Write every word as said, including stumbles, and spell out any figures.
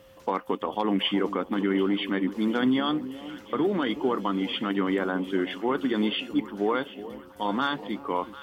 parkot, a halomsírokat nagyon jól ismerjük mindannyian. A római korban is nagyon jelentős volt, ugyanis itt volt a Mátrika